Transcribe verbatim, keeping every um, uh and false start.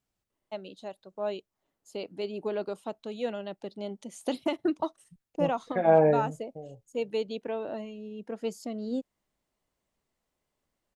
Temi, certo, poi se vedi quello che ho fatto io non è per niente estremo, però di Okay, base okay. se vedi i pro ehm, i professioni